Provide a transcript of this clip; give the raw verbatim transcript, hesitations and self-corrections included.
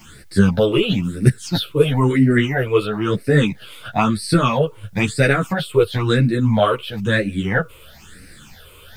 to believe that this is what you were, what you were hearing was a real thing. Um, so they set out for Switzerland in March of that year.